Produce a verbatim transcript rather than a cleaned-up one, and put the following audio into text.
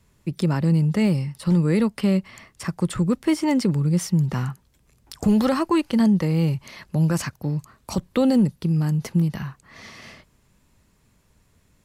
믿기 마련인데 저는 왜 이렇게 자꾸 조급해지는지 모르겠습니다. 공부를 하고 있긴 한데 뭔가 자꾸 겉도는 느낌만 듭니다.